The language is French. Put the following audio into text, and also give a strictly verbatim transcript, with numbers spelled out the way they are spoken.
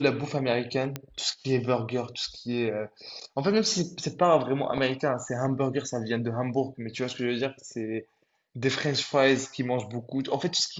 la bouffe américaine, tout ce qui est burger, tout ce qui est... euh, En fait, même si c'est c'est pas vraiment américain, c'est hamburger, ça vient de Hambourg, mais tu vois ce que je veux dire? C'est des French fries qui mangent beaucoup. En fait, tout ce qui